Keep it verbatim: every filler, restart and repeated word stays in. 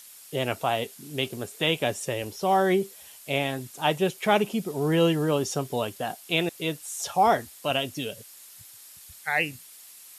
And if I make a mistake, I say I'm sorry. And I just try to keep it really, really simple like that. And it's hard, but I do it. I